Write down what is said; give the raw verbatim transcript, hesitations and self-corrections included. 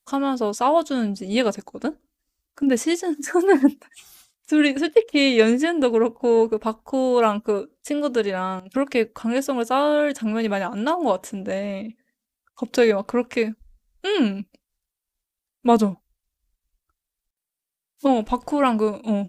하면서 싸워주는지 이해가 됐거든? 근데 시즌 이는 둘이 솔직히 연시은도 그렇고 그 바쿠랑 그 친구들이랑 그렇게 관계성을 쌓을 장면이 많이 안 나온 것 같은데 갑자기 막 그렇게 응 맞아 어 바쿠랑 그 어